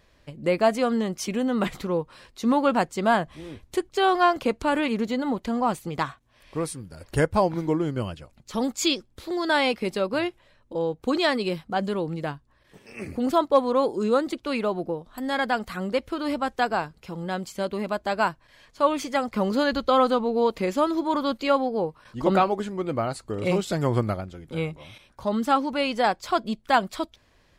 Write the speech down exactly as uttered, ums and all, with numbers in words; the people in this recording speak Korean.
네 가지 없는 지르는 말투로 주목을 받지만 음. 특정한 계파를 이루지는 못한 것 같습니다. 그렇습니다. 계파 없는 걸로 유명하죠. 정치 풍운하의 궤적을 어, 본의 아니게 만들어 옵니다. 공선법으로 의원직도 잃어보고 한나라당 당대표도 해봤다가 경남지사도 해봤다가 서울시장 경선에도 떨어져보고 대선 후보로도 뛰어보고 이거 검... 까먹으신 분들 많았을 거예요. 예. 서울시장 경선 나간 적 있다는 예. 거. 검사 후배이자 첫 입당, 첫